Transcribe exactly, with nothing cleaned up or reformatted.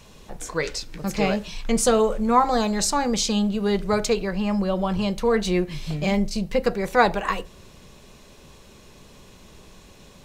That's great. Let's okay. do it. And so normally on your sewing machine, you would rotate your hand wheel, one hand towards you, mm-hmm. and you'd pick up your thread. But I